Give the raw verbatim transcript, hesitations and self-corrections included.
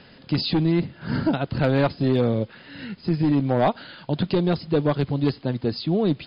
questionner à travers ces, euh, ces éléments-là. En tout cas, merci d'avoir répondu à cette invitation. Et puis